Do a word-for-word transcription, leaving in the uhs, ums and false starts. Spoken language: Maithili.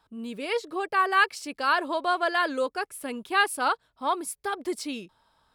निवेश घोटालाक शिकार होबयवला लोकक सङ्ख्यासँ हम स्तब्ध छी।